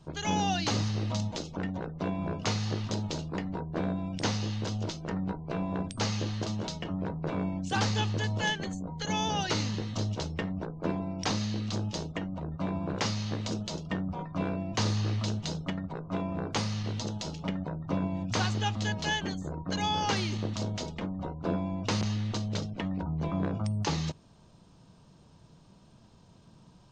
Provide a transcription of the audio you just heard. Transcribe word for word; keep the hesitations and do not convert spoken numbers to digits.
Troy! Zostaw ty ten strój! Zostaw ty ten strój!